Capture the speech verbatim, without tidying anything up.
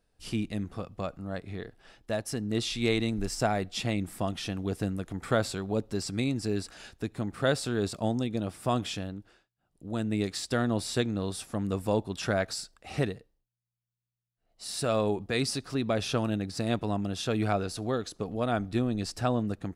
key input button right here. That's initiating the side chain function within the compressor. What this means is the compressor is only going to function when the external signals from the vocal tracks hit it. So basically, by showing an example, I'm going to show you how this works. But what I'm doing is telling the comp